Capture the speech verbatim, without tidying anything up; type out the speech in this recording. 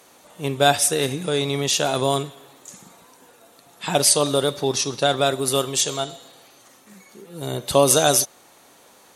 این بحث احیای نیمه شعبان هر سال داره پرشورتر برگزار میشه. من تازه از